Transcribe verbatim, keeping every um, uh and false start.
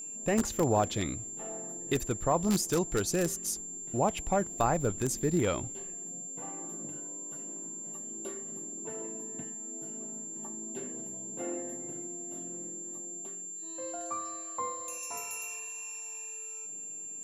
Thanks for watching. If the problem still persists, watch part five of this video.